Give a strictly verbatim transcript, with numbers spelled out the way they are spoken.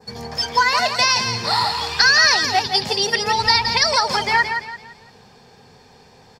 I bet... I bet you can even roll that hill over there.